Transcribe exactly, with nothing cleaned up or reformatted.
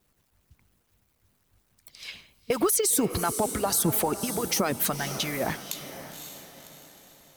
Egusi soup na popular soup for Igbo tribe for Nigeria.